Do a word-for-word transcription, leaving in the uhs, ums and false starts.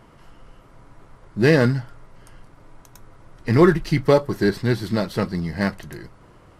Then, in order to keep up with this, and this is not something you have to do,